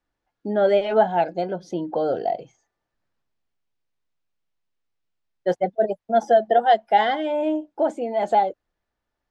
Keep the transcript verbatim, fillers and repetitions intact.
no debe bajar de los cinco dólares. Entonces, por eso nosotros acá es cocinar, o sea,